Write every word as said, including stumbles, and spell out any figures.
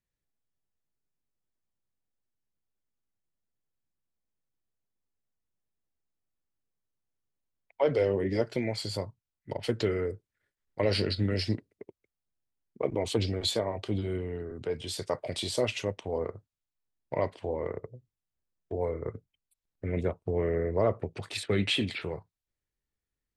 Ouais, ben ouais, exactement, c'est ça. Bah, en fait, euh, voilà, je, je me, je me- ouais, bah, en fait, je me sers un peu de, bah, de cet apprentissage, tu vois, pour, euh, voilà, pour, euh, pour, euh, comment dire, pour, euh, voilà, pour, pour qu'il soit utile, tu vois.